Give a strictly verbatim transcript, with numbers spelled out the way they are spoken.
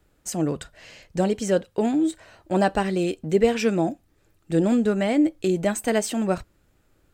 sans l'autre. Dans l'épisode onze, on a parlé d'hébergement, de nom de domaine et d'installation de WordPress.